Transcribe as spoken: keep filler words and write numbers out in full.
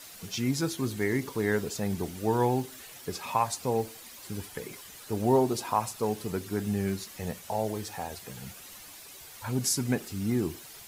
Jesus was very clear that saying the world is hostile to the faith. The world is hostile to the good news, and it always has been. I would submit to you